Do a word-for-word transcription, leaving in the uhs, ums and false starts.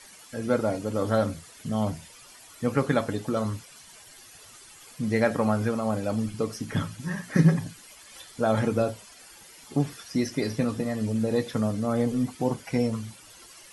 Es verdad, es verdad. O sea, no. Yo creo que la película llega al romance de una manera muy tóxica. La verdad. Uf, sí, es que es que no tenía ningún derecho, no, no había un por qué.